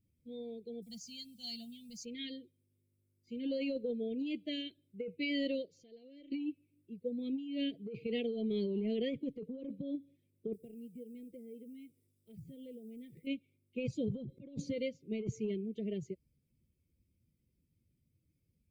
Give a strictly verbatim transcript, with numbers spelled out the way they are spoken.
como, como presidenta de la Unión Vecinal, sino lo digo como nieta de Pedro Salaverry y como amiga de Gerardo Amado. Le agradezco a este cuerpo por permitirme, antes de irme, hacerle el homenaje que esos dos próceres merecían. Muchas gracias.